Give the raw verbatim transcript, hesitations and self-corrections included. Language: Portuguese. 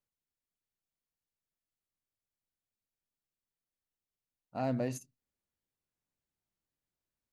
Ah, mas